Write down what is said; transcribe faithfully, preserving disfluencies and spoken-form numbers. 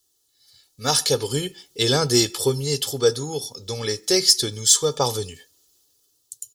Marcabru est l'un des premiers troubadours dont les textes nous soient parvenus.